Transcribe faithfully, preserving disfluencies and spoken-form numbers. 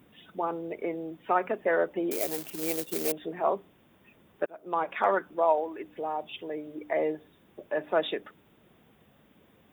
one in psychotherapy and in community mental health. But my current role is largely as Associate